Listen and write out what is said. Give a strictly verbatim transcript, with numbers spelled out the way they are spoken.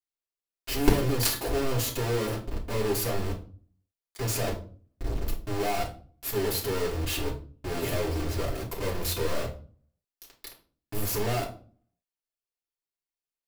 He in his corner store ordered some, it's like a lot full of storage and shit. When he has his uh, corner store up. And it's a lot.